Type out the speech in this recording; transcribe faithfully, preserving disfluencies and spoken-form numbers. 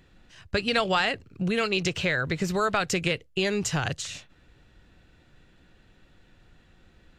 But you know what? We don't need to care because we're about to get in touch